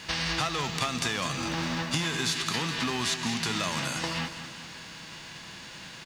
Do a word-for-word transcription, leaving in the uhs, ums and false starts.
Hallo Pantheon, hier ist grundlos gute Laune.